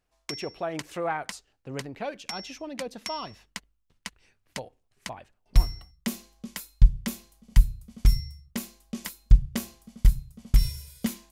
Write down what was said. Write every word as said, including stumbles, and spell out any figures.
which you're playing throughout the rhythm coach, I just want to go to five. Four, five, one.